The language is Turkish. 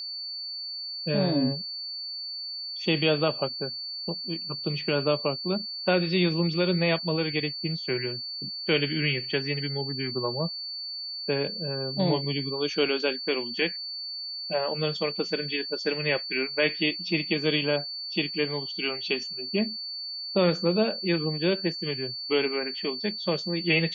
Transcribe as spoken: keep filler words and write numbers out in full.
Hmm. Ee, şey biraz daha farklı. Yaptığım iş biraz daha farklı. Sadece yazılımcıların ne yapmaları gerektiğini söylüyorum. Şöyle bir ürün yapacağız, yeni bir mobil uygulama. Ve e, bu Hmm. mobil uygulamada şöyle özellikler olacak. E, onların sonra tasarımcıyla tasarımını yaptırıyorum. Belki içerik yazarıyla içeriklerini oluşturuyorum içerisindeki. Sonrasında da yazılımcıya teslim ediyorum. Böyle böyle bir şey olacak. Sonrasında yayına